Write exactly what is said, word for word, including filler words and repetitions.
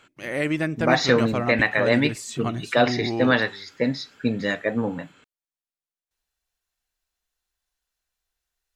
Evidentement, va ser un intent acadèmic d'unificar els sistemes existents fins a aquest moment.